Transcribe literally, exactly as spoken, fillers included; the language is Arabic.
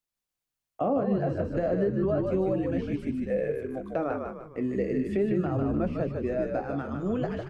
اه للاسف ده, ده دلوقتي هو اللي ماشي في ال- في المجتمع. ال- الفيلم او المشهد بقى معمول عشان